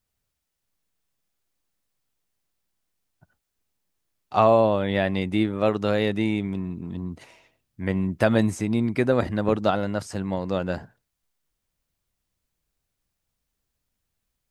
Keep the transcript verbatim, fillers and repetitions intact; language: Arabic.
اه يعني دي برضه هي دي من من من ثمان سنين كده، واحنا برضه على نفس الموضوع ده.